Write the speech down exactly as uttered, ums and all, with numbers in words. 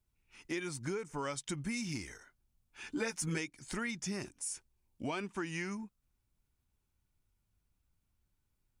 It is good for us to be here. Let's make three tents, one for you,